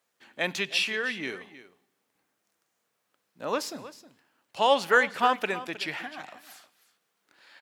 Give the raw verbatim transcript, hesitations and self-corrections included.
and to cheer you. Now listen, Paul's very confident that you have.